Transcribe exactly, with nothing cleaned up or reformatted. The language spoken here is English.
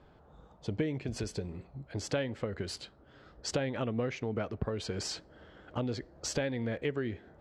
So being consistent and staying focused, staying unemotional about the process, understanding that every